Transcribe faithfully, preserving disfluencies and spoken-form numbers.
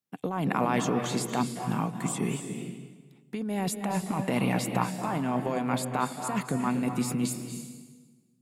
Lainalaisuuksista Nao kysyi. Pimeästä materiasta, painovoimasta, sähkömagnetismista.